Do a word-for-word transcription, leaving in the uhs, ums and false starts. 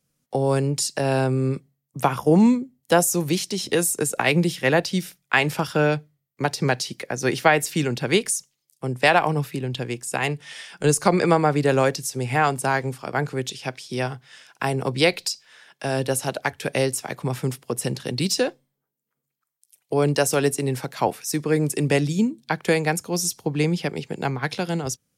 Und ähm, warum das so wichtig ist, ist eigentlich relativ einfache Mathematik. Also ich war jetzt viel unterwegs und werde auch noch viel unterwegs sein. Und es kommen immer mal wieder Leute zu mir her und sagen, Frau Ivankovic, ich habe hier ein Objekt, äh, das hat aktuell zwei Komma fünf Prozent Rendite. Und das soll jetzt in den Verkauf. Ist übrigens in Berlin aktuell ein ganz großes Problem. Ich habe mich mit einer Maklerin aus